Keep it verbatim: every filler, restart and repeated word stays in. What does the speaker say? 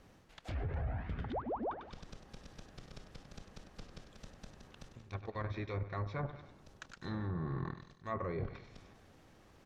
Tampoco necesito descansar. Mmm, mal rollo.